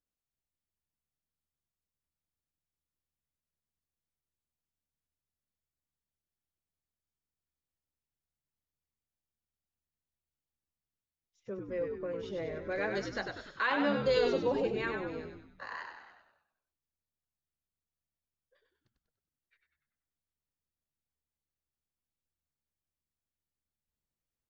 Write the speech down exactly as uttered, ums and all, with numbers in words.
Deixa eu ver o Pangeia. Agora ver se tá. Ai, meu Deus, eu borrei minha unha.